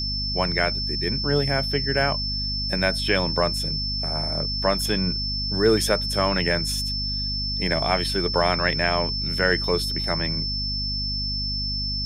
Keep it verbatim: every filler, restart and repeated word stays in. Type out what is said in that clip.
one guy that they didn't really have figured out, and that's Jalen Brunson. Uh, Brunson really set the tone against, you know, obviously LeBron right now, very close to becoming